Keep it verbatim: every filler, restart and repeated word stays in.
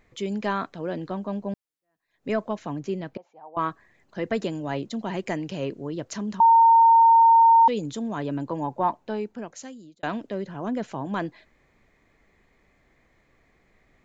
專家討論剛剛公布美國國防戰略嘅時候話，佢不認為中國喺近期會入侵台。雖然中華人民共和國對佩洛西議長對台灣嘅訪問